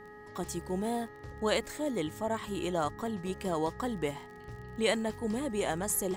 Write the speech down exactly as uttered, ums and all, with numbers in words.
علاقتكما وإدخال الفرح إلى قلبك وقلبه، لأنكما بأمس